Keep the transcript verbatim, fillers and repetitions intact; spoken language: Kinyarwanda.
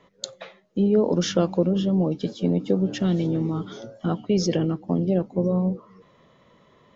Iyo urushako rujemo icyo kintu cyo gucana inyuma nta kwizerana kongera kubaho